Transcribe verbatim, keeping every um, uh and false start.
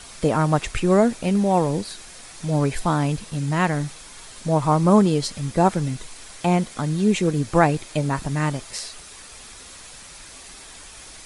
They are much purer in morals, more refined in matter, more harmonious in government, and unusually bright in mathematics.